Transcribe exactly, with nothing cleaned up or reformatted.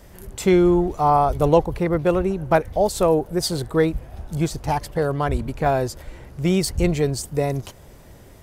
to uh, the local capability, but also this is a great use of taxpayer money because these engines then